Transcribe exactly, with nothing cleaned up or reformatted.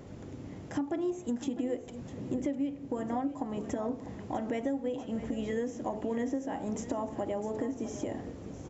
Companies interviewed, interviewed were non-committal on whether wage increases or bonuses are in store for their workers this year.